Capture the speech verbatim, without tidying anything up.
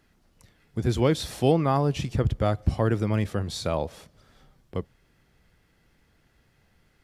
With his wife's full knowledge, he kept back part of the money for himself.